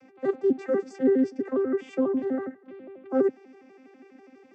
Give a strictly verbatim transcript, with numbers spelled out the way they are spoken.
fifty Turf Series Dakar Showdown.